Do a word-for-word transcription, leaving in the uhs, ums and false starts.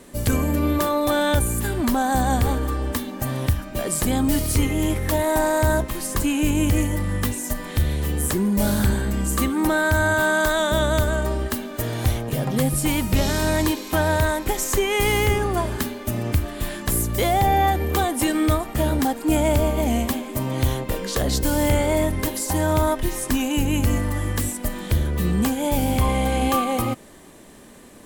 Думала сама, на землю тихо опустилась зима, зима. Я для тебя не погасила свет в одиноком окне. Как жаль, что это все приснилось мне.